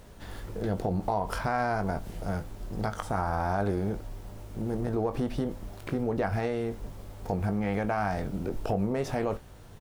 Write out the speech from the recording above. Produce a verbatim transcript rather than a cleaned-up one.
เดี๋ยวผมออกค่าแบบรักษาหรือไม่ไม่รู้ว่าพี่พี่พี่มูดอยากให้ผมทำไงก็ได้ผมไม่ใช้รถ